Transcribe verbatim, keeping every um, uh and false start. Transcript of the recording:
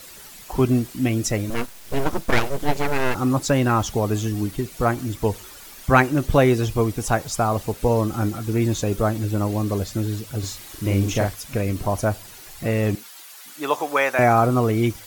couldn't maintain that. You look at Brighton, I'm not saying our squad is as weak as Brighton's, but Brighton have played, I suppose, the type of style of football, and, and the reason I say Brighton is, I know one of the listeners has, has name-checked Graham Potter. Um, you look at where they are in the league,